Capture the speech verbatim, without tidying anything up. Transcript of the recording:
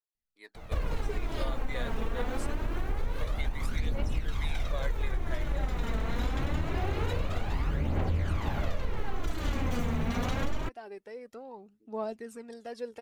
ये तो काफी सही जवाब दिया है तुमने वैसे। ये भी सीरियस पार्ट ले रखा है क्या? बता देता है, ये तो बहुत ऐसे मिलता जुलता